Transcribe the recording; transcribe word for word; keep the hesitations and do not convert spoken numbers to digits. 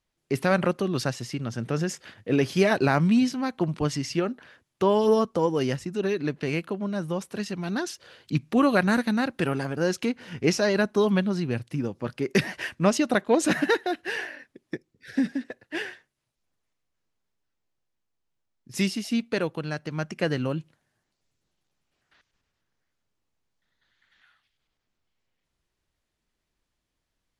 estaban rotos los asesinos, entonces elegía la misma composición, todo, todo, y así duré, le pegué como unas dos, tres semanas y puro ganar, ganar, pero la verdad es que esa era todo menos divertido, porque no hacía otra cosa. Sí, sí, sí, pero con la temática de LOL.